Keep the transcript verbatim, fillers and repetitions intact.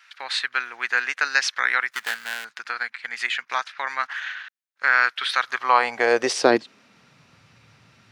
possible with a little less priority than uh, the tokenization platform uh, to start deploying uh, this side.